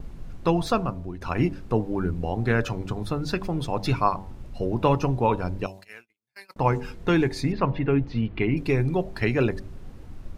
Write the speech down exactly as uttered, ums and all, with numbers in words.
到新聞媒體到互聯網嘅重重信息封鎖之下，好多中國人，尤其係年輕一代，對歷史甚至對自己嘅屋企嘅歷